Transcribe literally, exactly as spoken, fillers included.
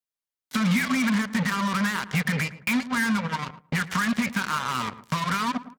So you don't even have to download an app. You can be anywhere in the world. Your friend takes a uh, photo